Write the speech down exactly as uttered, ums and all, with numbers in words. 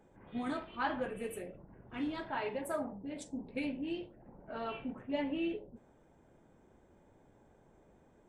होणं फार गरजेचं आहे. आणि या कायद्याचा उद्देश कुठेही कुठल्याही